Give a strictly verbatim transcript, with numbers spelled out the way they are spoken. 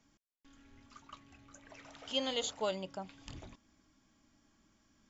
кинули школьника